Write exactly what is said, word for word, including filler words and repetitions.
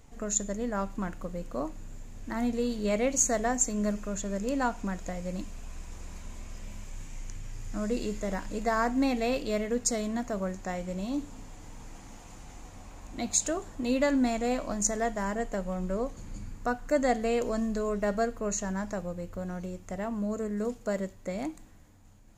ಕ್ರೋಶದಲ್ಲಿ lock ಮಾಡ್ಕೋಬೇಕು. ನಾನಿಲ್ಲಿ ಎರಡು ಸಲ ಸಿಂಗಲ್ ಕ್ರೋಶದಲ್ಲಿ ಲಾಕ್ ಮಾಡ್ತಾ ಇದ್ದೀನಿ ನೋಡಿ ಈ ಥರ. ಇದಾದಮೇಲೆ ಎರಡು ಚೈನ್ನ ತಗೊಳ್ತಾ ಇದ್ದೀನಿ. ನೆಕ್ಸ್ಟು ನೀಡಲ್ ಮೇಲೆ ಒಂದು ಸಲ ದಾರ ತಗೊಂಡು ಪಕ್ಕದಲ್ಲೇ ಒಂದು ಡಬಲ್ ಕ್ರೋಶನ ತಗೋಬೇಕು ನೋಡಿ ಈ ಥರ. ಮೂರು ಲೂಪ್ ಬರುತ್ತೆ.